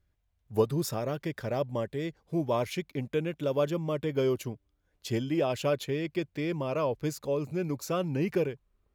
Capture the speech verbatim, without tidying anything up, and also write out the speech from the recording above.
વધુ સારા કે ખરાબ માટે, હું વાર્ષિક ઇન્ટરનેટ લવાજમ માટે ગયો છું. છેલ્લી આશા છે કે તે મારા ઓફિસ કોલ્સને નુકસાન નહીં કરે.